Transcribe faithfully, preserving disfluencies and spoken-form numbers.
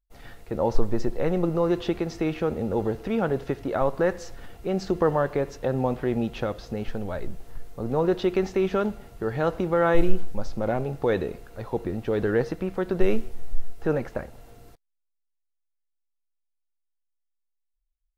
You can also visit any Magnolia Chicken station in over three hundred fifty outlets in supermarkets and Monterey meat shops nationwide. Magnolia Chicken Station, your healthy variety, mas maraming pwede. I hope you enjoyed the recipe for today. Till next time.